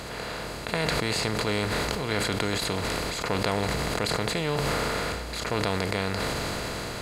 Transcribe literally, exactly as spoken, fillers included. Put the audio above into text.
And we simply, all we have to do is to scroll down, press continue, scroll down again,